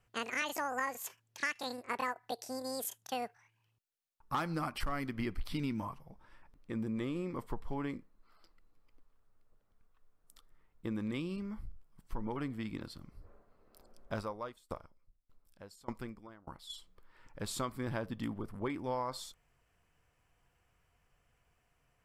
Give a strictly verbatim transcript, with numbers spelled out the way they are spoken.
And Aizel loves talking about bikinis, too. I'm not trying to be a bikini model. In the name of promoting... In the name of promoting veganism as a lifestyle, as something glamorous, as something that had to do with weight loss,